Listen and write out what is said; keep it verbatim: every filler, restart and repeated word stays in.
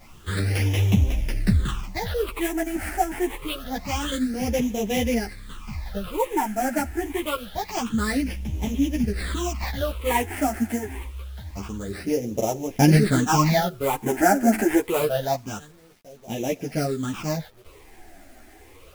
This is Germany's southern king hotel in northern Bavaria. The room numbers are printed on both of mine, and even the suites look like sausages. And in Franconia, the breakfast is a cloud. I love that. I like to travel myself.